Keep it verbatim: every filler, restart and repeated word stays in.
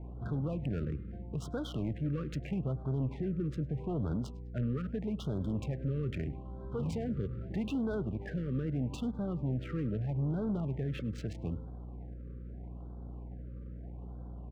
regularly, especially if you like to keep up with improvements in performance and rapidly changing technology. For example, did you know that a car made in two thousand three will have no navigation system?